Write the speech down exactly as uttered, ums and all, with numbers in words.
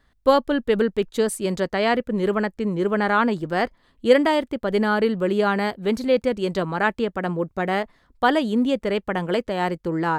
Purple pebble pictures என்ற தயாரிப்பு நிறுவனத்தின் நிறுவனரான இவர், இரண்டாயிரத்தி பதினாறில் வெளியான வென்டிலேட்டர் என்ற மராட்டிய படம் உட்பட பல இந்திய திரைப்படங்களைத் தயாரித்துள்ளார்.